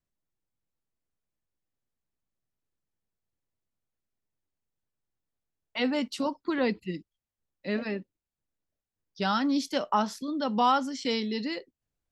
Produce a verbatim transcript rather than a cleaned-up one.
Evet, çok pratik. Evet. Yani işte aslında bazı şeyleri